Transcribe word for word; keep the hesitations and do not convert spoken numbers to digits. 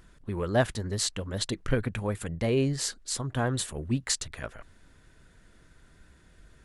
We were left in this domestic purgatory for days, sometimes for weeks together.